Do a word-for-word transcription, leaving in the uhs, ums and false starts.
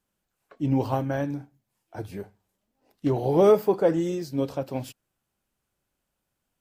il nous ramène à Dieu. Il refocalise notre attention.